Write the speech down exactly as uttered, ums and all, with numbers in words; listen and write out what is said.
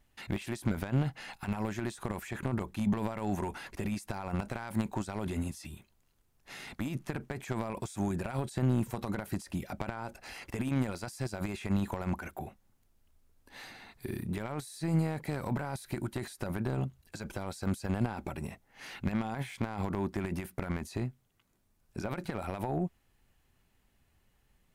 Vyšli jsme ven a naložili skoro všechno do Kýblova roveru, který stál na trávníku za loděnicí. Peter pečoval o svůj drahocenný fotografický aparát, který měl zase zavěšený kolem krku. Dělal jsi nějaké obrázky u těch stavidel? Zeptal jsem se nenápadně. Nemáš náhodou ty lidi v pramici? Zavrtěl hlavou